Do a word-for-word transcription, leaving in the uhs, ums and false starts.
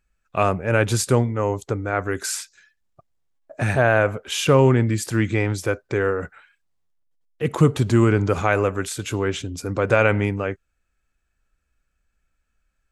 Um, and I just don't know if the Mavericks have shown in these three games that they're equipped to do it in the high leverage situations. And by that, I mean like